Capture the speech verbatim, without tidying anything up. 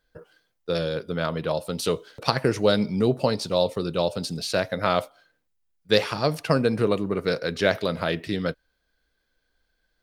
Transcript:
the, the Miami Dolphins. So Packers win, no points at all for the Dolphins in the second half. They have turned into a little bit of a, a Jekyll and Hyde team.